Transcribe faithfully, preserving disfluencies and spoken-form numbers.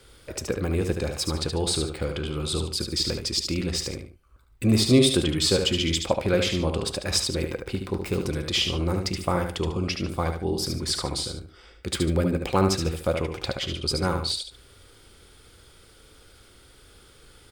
that many other deaths might have also occurred as a result of this latest delisting. In this new study, researchers used population models to estimate that people killed an additional ninety-five to one hundred five wolves in Wisconsin between when the plan to lift federal protections was announced